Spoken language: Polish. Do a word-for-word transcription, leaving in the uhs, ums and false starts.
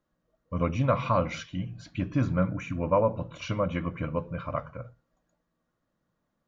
Rodzina Halszki z pietyzmem usiłowała podtrzymać jego pierwotny charakter.